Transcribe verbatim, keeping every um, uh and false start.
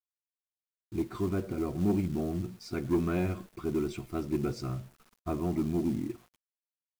Les crevettes alors moribondes s'agglomèrent près de la surface des bassins, avant de mourir.